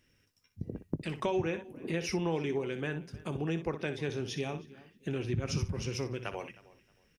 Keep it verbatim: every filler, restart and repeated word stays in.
El coure és un oligoelement amb una importància essencial en els diversos processos metabòlics.